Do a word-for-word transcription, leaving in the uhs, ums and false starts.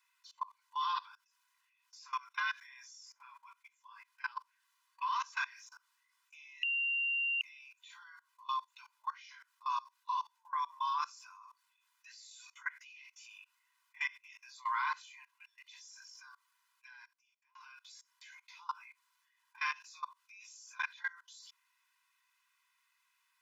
sort of environment. So that is uh, what we find. Now, Bahaism is a term of the worship of Ahura Mazda, the super deity, and in the Zoroastrian religious system that develops through time. And so these uh, terms